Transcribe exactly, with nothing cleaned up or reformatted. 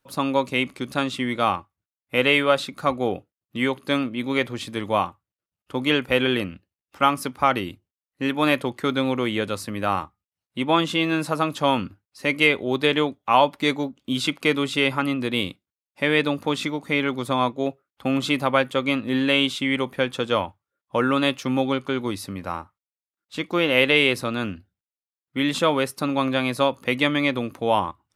선거 개입 규탄 시위가 엘에이와 시카고, 뉴욕 등 미국의 도시들과 독일 베를린, 프랑스 파리, 일본의 도쿄 등으로 이어졌습니다. 이번 시위는 사상 처음 세계 오 대륙 아홉 개국 이십 개 도시의 한인들이 해외 동포 시국회의를 구성하고 동시다발적인 릴레이 시위로 펼쳐져 언론의 주목을 끌고 있습니다. 십구 일 엘에이에서는 윌셔 웨스턴 광장에서 백여 명의 동포와